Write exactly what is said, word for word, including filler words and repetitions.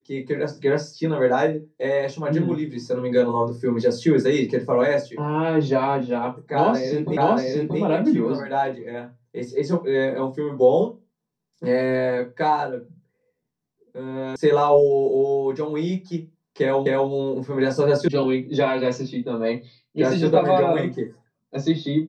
que, que eu já assisti, na verdade, é chamado Django hum. Livre, se eu não me engano o nome do filme. Já assistiu isso aí? Que é de faroeste? Ah, já, já. Cara, nossa, ele tem, nossa, cara, ele tem maravilhoso. Antigo, na verdade, é. Esse, esse é, é um filme bom. É, cara, uh, sei lá, o, o John Wick, que é um, que é um, um filme de ação. Já assistiu? John Wick, já, já assisti também. Já assistiu também John Wick? Assisti.